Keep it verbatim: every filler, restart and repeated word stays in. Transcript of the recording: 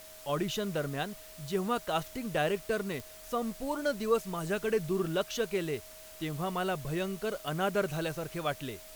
Audition दरम्यान जेव्हा casting डायरेक्टरने संपूर्ण दिवस माझ्याकडे दुर्लक्ष केले तेव्हा मला भयंकर अनादर झाल्यासारखे वाटले.